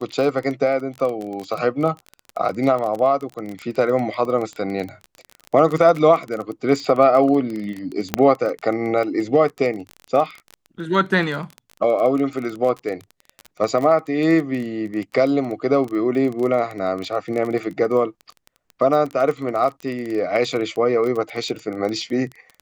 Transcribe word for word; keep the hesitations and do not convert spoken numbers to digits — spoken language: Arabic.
كنت شايفك انت قاعد انت وصاحبنا قاعدين مع بعض، وكان في تقريبا محاضرة مستنيينها، وانا كنت قاعد لوحدي. انا كنت لسه بقى اول اسبوع تق- كان الاسبوع التاني صح؟ الاسبوع التاني اه اه اول يوم في الاسبوع التاني. فسمعت ايه بي... بيتكلم وكده، وبيقول ايه، بيقول احنا مش عارفين نعمل ايه في الجدول. فانا انت عارف من عادتي عاشر شويه، وايه بتحشر في الماليش فيه.